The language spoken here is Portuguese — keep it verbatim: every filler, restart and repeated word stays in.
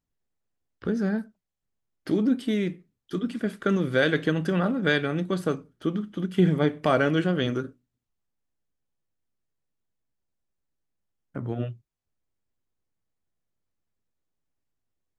Pois é. Tudo que tudo que vai ficando velho aqui, eu não tenho nada velho, nada encostado. Tudo, tudo que vai parando eu já vendo. É bom.